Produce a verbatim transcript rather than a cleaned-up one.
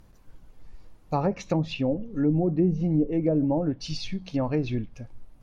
Par extension, le mot désigne également le tissu qui en résulte.